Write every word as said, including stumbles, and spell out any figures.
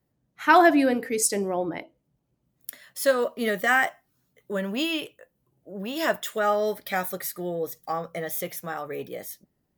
How have you increased enrollment? So, you know, that when we, we have twelve Catholic schools in a six mile radius.